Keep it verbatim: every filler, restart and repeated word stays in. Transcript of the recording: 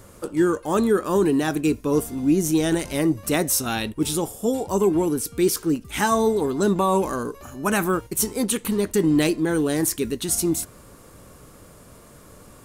You're on your own to navigate both Louisiana and Deadside, which is a whole other world that's basically hell or limbo or whatever. It's an interconnected nightmare landscape that just seems